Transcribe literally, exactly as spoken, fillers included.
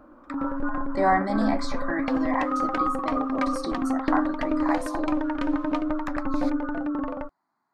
There are many extracurricular activities available to students at Harbor Creek High School.